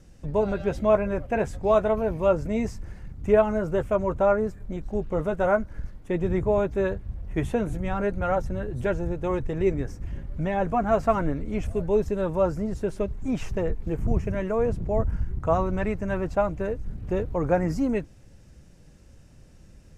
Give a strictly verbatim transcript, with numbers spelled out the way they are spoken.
Bën me pjesëmarrjen e tre skuadrave, Vllaznisë, Tiranës dhe Flamurtaris, një klub për veteran që i dedikohet Hyshen Zmianit me rastin e gjashtëdhjetë vjetorit të lindjes. Me Alban Hasanin, ish futbollistin e Vllaznisë, që sot ishte në fushën e lojës, por ka dhe meritin e veçantë të organizimit